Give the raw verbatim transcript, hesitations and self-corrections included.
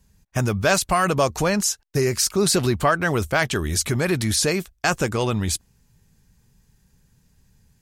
And the best part about Quince, they exclusively partner with factories committed to safe, ethical, and responsible.